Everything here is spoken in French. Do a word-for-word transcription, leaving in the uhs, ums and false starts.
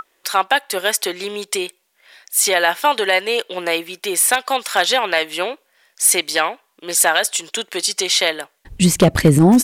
notre impact reste limité. Si à la fin de l'année, on a évité cinquante trajets en avion, c'est bien, mais ça reste une toute petite échelle. Jusqu'à présent,